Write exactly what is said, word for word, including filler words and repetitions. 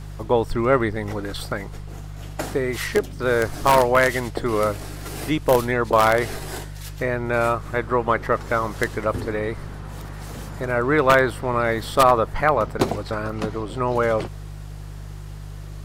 I'll go through everything with this thing. They shipped the Power Wagon to a depot nearby, and uh, I drove my truck down and picked it up today. And I realized when I saw the pallet that it was on that there was no way I was